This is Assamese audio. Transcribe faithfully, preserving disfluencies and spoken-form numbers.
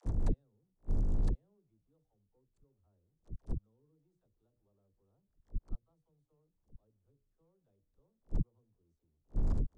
তেওঁ তেওঁৰ দ্বিতীয় সম্পৰ্কীয় ভাই নৌৰোজী চাকলাটৱালাৰ পৰা টাটা চন্সৰ অধ্যক্ষৰ দায়িত্ব গ্ৰহণ কৰিছিল।